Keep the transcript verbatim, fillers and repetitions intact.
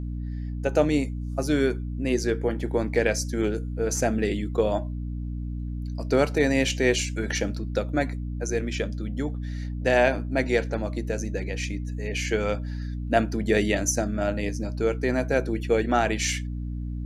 Tehát ami az ő nézőpontjukon keresztül szemléljük a, a történést, és ők sem tudtak meg, ezért mi sem tudjuk, de megértem, akit ez idegesít, és nem tudja ilyen szemmel nézni a történetet, úgyhogy már is